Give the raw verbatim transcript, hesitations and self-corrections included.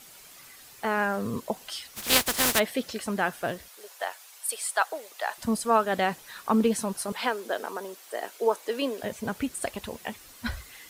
Um, och Greta Thunberg fick liksom därför lite sista ordet. Hon svarade, ja men det är sånt som händer när man inte återvinner sina pizzakartonger.